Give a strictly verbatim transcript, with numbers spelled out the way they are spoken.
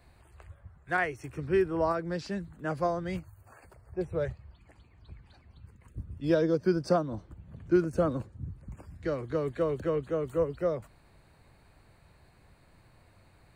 Nice, you completed the log mission. Now follow me this way. You gotta go through the tunnel. Through the tunnel. Go, go, go, go, go, go, go.